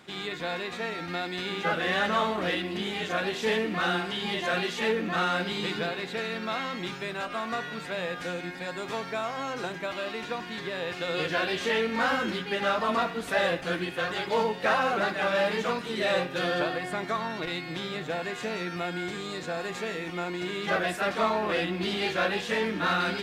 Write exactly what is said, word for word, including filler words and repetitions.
J'allais chez mamie, j'avais un an et demi, j'allais chez mamie, j'allais chez mamie, et j'allais chez mamie, peinard dans ma poussette, lui faire de gros câlins car elle est gentillette. Et j'allais chez mamie, peinard dans ma poussette, lui faire des gros câlins car elle est gentillette. J'avais cinq ans et demi et j'allais chez mamie, et j'allais chez mamie, j'avais cinq ans et demi et j'allais chez mamie.